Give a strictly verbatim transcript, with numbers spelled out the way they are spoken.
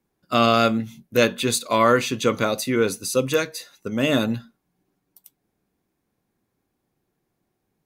um, that just R should jump out to you as the subject. The man